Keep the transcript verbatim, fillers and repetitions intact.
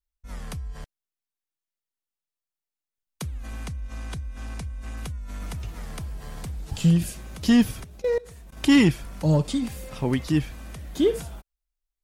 Kiff. Kiff. Kiff. Kiff. Oh, kiff. Oh oui, kiff. Kiff.